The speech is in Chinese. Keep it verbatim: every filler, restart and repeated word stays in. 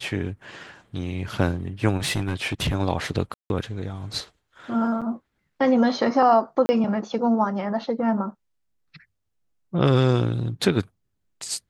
去，你很用心的去听老师的课这个样子。嗯，那你们学校不给你们提供往年的试卷吗？嗯，这个